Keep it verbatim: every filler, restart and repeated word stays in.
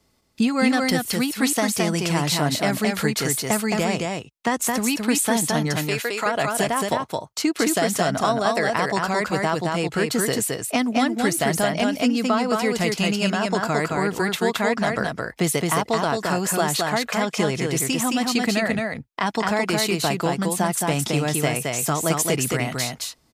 You earn, you up, earn to up to three percent daily cash on every, every purchase, purchase every day. Every day. That's, That's three percent on your favorite, favorite products, products at Apple, two percent on all other Apple Card with Apple Pay purchases, and one percent on anything you buy with your titanium Apple Card or virtual card number. Visit apple.co slash card calculator to see how much you can earn. Apple Card issued by Goldman Sachs Bank U S A, Salt Lake City branch.